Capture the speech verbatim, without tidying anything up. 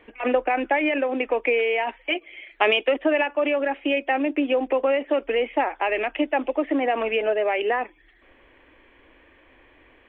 cuando canta ella es lo único que hace. A mí todo esto de la coreografía y tal me pilló un poco de sorpresa. Además que tampoco se me da muy bien lo de bailar.